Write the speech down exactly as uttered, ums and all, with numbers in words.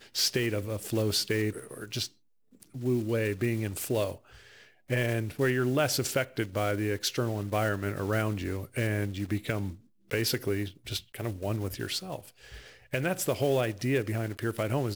state of a flow state or just Wu Wei, being in flow, and where you're less affected by the external environment around you, and you become basically just kind of one with yourself. And that's the whole idea behind a purified home, is